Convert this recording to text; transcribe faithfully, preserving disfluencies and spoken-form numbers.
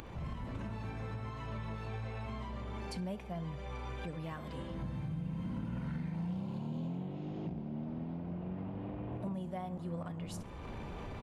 to make them your reality. Only then you will understand.